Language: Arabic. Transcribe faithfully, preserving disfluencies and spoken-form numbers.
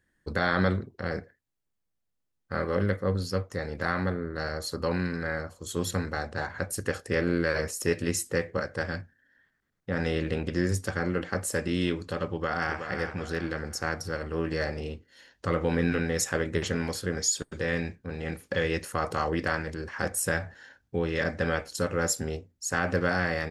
وده عمل آه، أنا بقول لك اه بالظبط، يعني ده عمل آه، صدام، آه، خصوصا بعد حادثة اغتيال آه، ستيرلي ستاك وقتها. يعني الإنجليز استغلوا الحادثة دي وطلبوا بقى حاجات مذلة من سعد زغلول. يعني طلبوا منه إنه يسحب الجيش المصري من السودان، وإنه ينف- يدفع تعويض عن الحادثة، ويقدم اعتذار رسمي. سعد بقى يعني